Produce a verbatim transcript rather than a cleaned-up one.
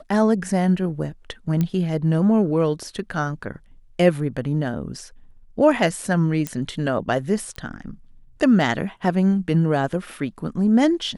Alexander wept when he had no more worlds to conquer, everybody knows, or has some reason to know by this time, the matter having been rather frequently mentioned.